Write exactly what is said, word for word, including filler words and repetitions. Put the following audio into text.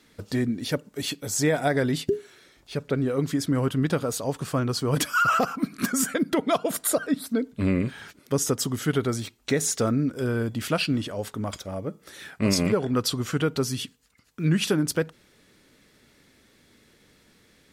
Den, ich habe, ich sehr ärgerlich. Ich habe dann ja irgendwie, ist mir heute Mittag erst aufgefallen, dass wir heute Abend eine Sendung aufzeichnen. Mhm. Was dazu geführt hat, dass ich gestern äh, die Flaschen nicht aufgemacht habe. Was mhm. wiederum dazu geführt hat, dass ich nüchtern ins Bett